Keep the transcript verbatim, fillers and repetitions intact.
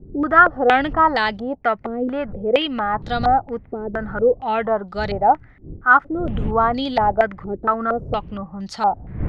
उदाहरणका लागि, तपाईँले धेरै मात्रामा उत्पादनहरू अर्डर गरेर आफ्नो ढुवानी लागत घटाउन सक्नुहुन्छ।